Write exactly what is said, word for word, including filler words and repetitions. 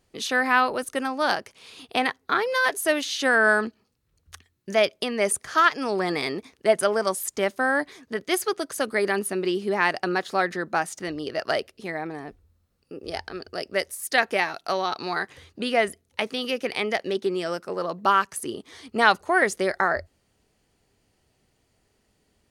sure how it was going to look. And I'm not so sure that in this cotton linen that's a little stiffer, that this would look so great on somebody who had a much larger bust than me, that like, here, I'm going to, yeah, I'm like, that stuck out a lot more, because I think it could end up making you look a little boxy. Now, of course, there are